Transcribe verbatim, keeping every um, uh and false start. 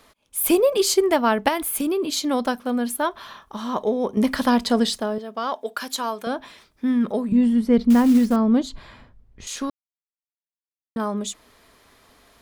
Senin işin de var. Ben senin işine odaklanırsam, aa, o ne kadar çalıştı acaba? O kaç aldı? Hmm, o yüz üzerinden yüz almış. Şu almış.